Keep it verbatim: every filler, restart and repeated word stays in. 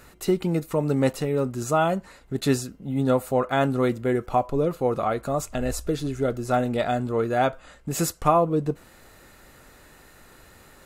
taking it from the material design, which is, you know, for Android very popular for the icons, and especially if you are designing an Android app, this is probably the